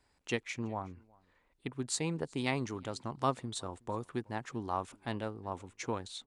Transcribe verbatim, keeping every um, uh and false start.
Objection one. It would seem that the angel does not love himself both with natural love and a love of choice.